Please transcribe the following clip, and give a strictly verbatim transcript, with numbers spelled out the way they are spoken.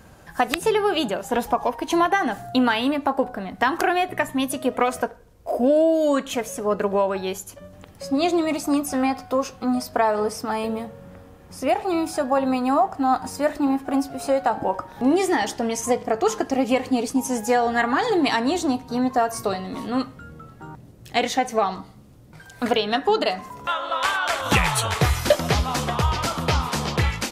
Хотите ли вы видео с распаковкой чемоданов и моими покупками? Там кроме этой косметики просто куча всего другого есть. С нижними ресницами эта тушь не справилась с моими. С верхними все более-менее ок, но с верхними, в принципе, все и так ок. Не знаю, что мне сказать про тушь, которая верхние ресницы сделала нормальными, а нижние какими-то отстойными. Ну, решать вам. Время пудры.